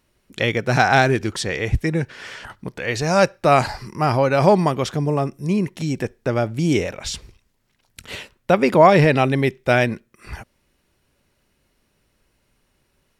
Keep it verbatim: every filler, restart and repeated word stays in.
eikä tähän äänitykseen ehtinyt, mutta ei se haittaa, mä hoidan homman, koska mulla on niin kiitettävä vieras. Tämän viikon aiheena on nimittäin